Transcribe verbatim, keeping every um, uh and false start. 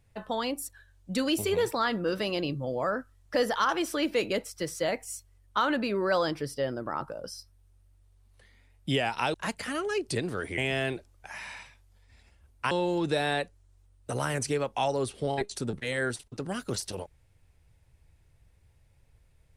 points. Do we see mm-hmm. this line moving anymore? Because obviously if it gets to six, I'm going to be real interested in the Broncos. Yeah, I, I kind of like Denver here. And I know that the Lions gave up all those points to the Bears, but the Broncos still don't.